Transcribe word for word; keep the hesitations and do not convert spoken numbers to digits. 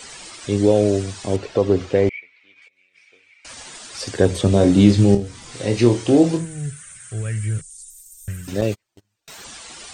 igual ao Oktoberfest. Esse tradicionalismo é de outubro, ou é de... né?